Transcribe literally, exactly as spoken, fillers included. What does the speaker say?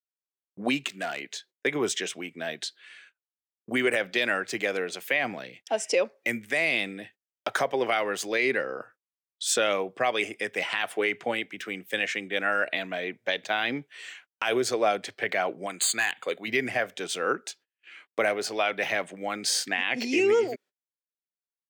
weeknight, I think it was just weeknights, we would have dinner together as a family. Us too. And then a couple of hours later, so probably at the halfway point between finishing dinner and my bedtime, I was allowed to pick out one snack. Like, we didn't have dessert, but I was allowed to have one snack. You,